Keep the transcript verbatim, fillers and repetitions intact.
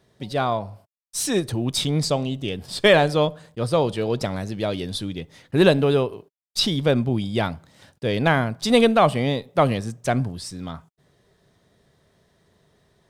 比较试图轻松一点，虽然说有时候我觉得我讲的还是比较严肃一点，可是人多就气氛不一样。对，那今天跟道玄，因为道玄也是占卜师嘛，